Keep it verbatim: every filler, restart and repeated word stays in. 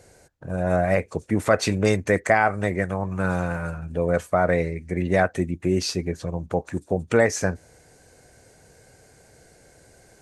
Eh, ecco, più facilmente carne che non eh, dover fare grigliate di pesce che sono un po' più complesse.